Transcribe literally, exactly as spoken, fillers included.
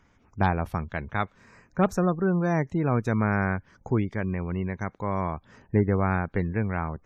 ได้รับฟังกันครับครับสำหรับเรื่องแรกที่เราจะมาคุยกันในวันนี้นะครับก็เรียกได้ว่าเป็นเรื่องราว